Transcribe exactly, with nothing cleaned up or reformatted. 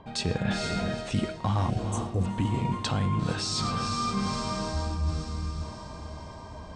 The art of being timeless.